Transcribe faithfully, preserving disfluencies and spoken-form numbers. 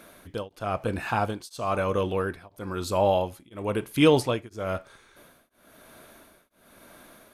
built up and haven't sought out a lawyer to help them resolve. You know, what it feels like is a